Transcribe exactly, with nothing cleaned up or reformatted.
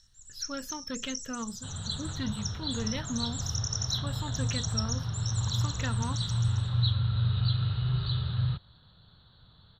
soixante-quatorze route du Pont de l'Hermance, soixante-quatorze, cent quarante